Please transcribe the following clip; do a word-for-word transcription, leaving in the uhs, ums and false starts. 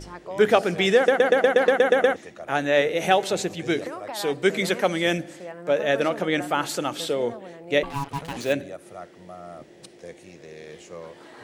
book up and be there. And uh, it helps us if you book. So bookings are coming in, but uh, they're not coming in fast enough. So get in.